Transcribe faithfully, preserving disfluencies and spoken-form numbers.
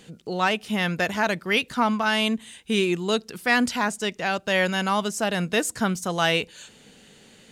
like him that had a great combine. He looked fantastic out there. And then all of a sudden this comes to light.